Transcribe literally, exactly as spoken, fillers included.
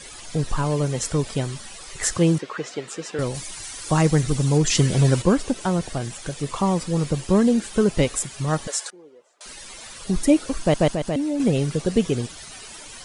"O Paula Nestocium," exclaimed the Christian Cicero, vibrant with emotion and in a burst of eloquence that recalls one of the burning Philippics of Marcus Tullius, "who take offense in your names at the beginning